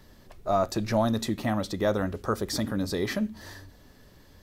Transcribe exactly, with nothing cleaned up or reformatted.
uh, to join the two cameras together into perfect synchronization.